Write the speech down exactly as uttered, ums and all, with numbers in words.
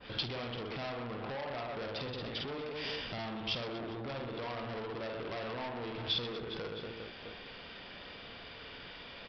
to go into a carbon required after our test next week. Um, so we'll, we'll go to the dyno and have a look at that a bit later on, where you can see that the